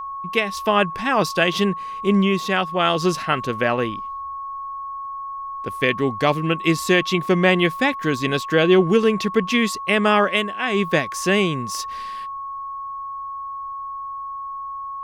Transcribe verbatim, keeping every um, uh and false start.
gas-fired power station in New South Wales's Hunter Valley. The federal government is searching for manufacturers in Australia willing to produce M R N A vaccines.